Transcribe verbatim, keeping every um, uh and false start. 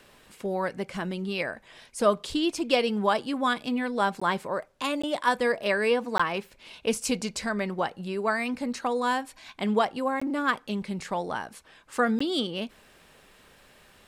for the coming year. So a key to getting what you want in your love life or any other area of life is to determine what you are in control of and what you are not in control of. For me,